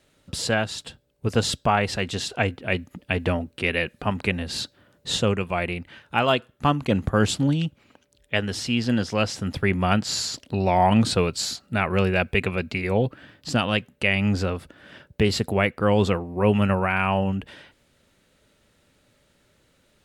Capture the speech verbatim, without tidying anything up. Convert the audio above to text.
obsessed with a spice. I just, I, I, I don't get it. Pumpkin is so dividing. I like pumpkin personally, and the season is less than three months long, so it's not really that big of a deal. It's not like gangs of basic white girls are roaming around